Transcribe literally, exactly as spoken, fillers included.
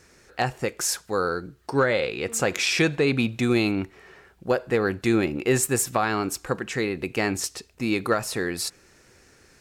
ethics were gray. It's like, should they be doing what they were doing? Is this violence perpetrated against the aggressors?